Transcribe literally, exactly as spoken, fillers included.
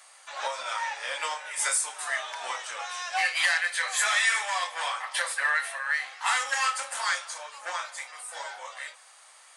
Hold on. You know me, it's a Supreme Court judge. Yeah, yeah, the judge. So you want one? I'm just the referee. I want to point out one thing before we go in.